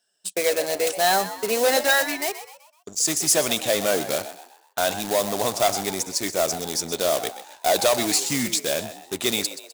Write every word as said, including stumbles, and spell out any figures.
Much bigger than it is now. Did he win a Derby, Nick? In sixty-seven he came over and he won the one thousand guineas, the two thousand guineas and the Derby. Uh, Derby was huge then. The guineas